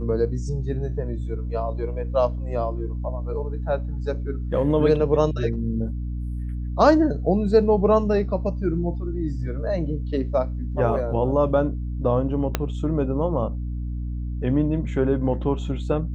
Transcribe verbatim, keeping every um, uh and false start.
Böyle bir zincirini temizliyorum, yağlıyorum, etrafını yağlıyorum falan böyle onu bir tertemiz yapıyorum. Ya onunla üzerine brandayı... Aynen, onun üzerine o brandayı kapatıyorum, motoru bir izliyorum. En keyifli aktivite ya yani. Vallahi ben daha önce motor sürmedim ama eminim şöyle bir motor sürsem